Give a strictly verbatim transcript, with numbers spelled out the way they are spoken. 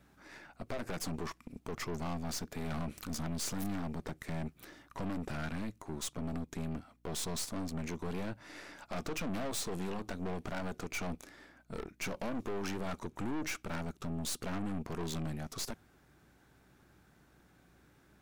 A párkrát som počúval vlastne tie jeho zamyslenia alebo také komentáre ku spomenutým posolstvám z Medžugoria. A to, čo mňa oslovilo, tak bolo práve to, čo, čo on používa ako kľúč práve k tomu správnemu porozumeniu. To